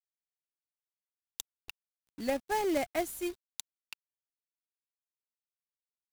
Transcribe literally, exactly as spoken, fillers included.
Le ƒe le esi.